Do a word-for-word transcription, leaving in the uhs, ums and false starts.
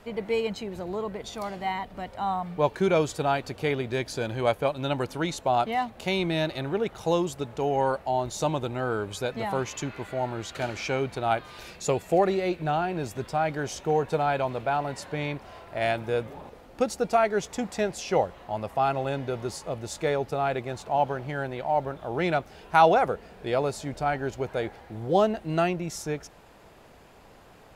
to be, and she was a little bit short of that. But um, well, kudos tonight to Kaylee Dixon, who I felt in the number three spot yeah. came in and really closed the door on some of the nerves that yeah. the first two performers kind of showed tonight. So forty-eight nine is the Tigers' score tonight on the balance beam, and uh, puts the Tigers two tenths short on the final end of this of the scale tonight against Auburn here in the Auburn Arena. However, the L S U Tigers with a one ninety-six